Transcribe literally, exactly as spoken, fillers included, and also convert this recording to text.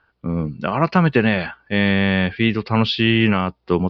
うん。改めてね、えー、フィード楽しいなと思